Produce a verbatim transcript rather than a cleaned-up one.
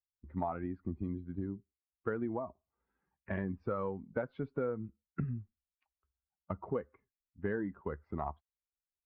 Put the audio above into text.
commodities continues to do fairly well. And so that's just a, a quick, very quick synopsis